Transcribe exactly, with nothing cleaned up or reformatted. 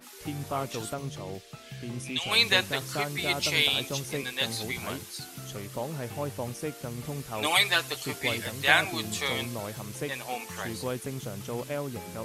天花做燈槽，電視牆做格柵加燈帶裝飾更好睇。廚房係開放式更通透，雪櫃等家電做內嵌式，櫥櫃正常做 L 型。